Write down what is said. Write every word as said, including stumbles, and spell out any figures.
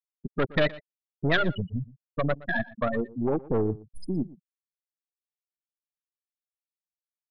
to protect Tianjin from attack by local troops.